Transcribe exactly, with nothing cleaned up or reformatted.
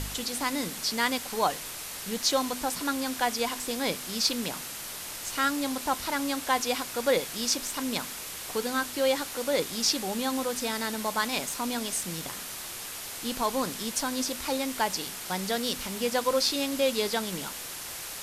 주지사는 지난해 구월 유치원부터 삼 학년까지의 학생을 이십 명, 사 학년부터 팔 학년까지의 학급을 이십삼 명, 고등학교의 학급을 이십오 명으로 제한하는 법안에 서명했습니다. 이 법은 이천이십팔 년까지 완전히 단계적으로 시행될 예정이며